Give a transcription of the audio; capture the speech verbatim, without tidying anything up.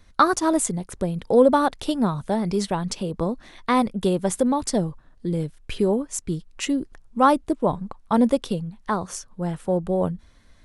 Aunt Allison explained all about King Arthur and his round table and gave us the motto, live pure, speak truth, right the wrong, honour the king, else wherefore born.